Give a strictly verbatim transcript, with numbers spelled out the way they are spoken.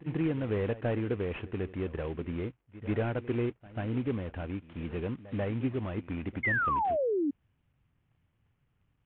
കുന്തി എന്ന വേലക്കാരിയുടെ വേഷത്തിലെത്തിയ ദ്രൗപദിയെ വിരാടത്തിലെ സൈനിക മേധാവി കീചകൻ ലൈംഗികമായി പീഡിപ്പിക്കാൻ ശ്രമിച്ചു.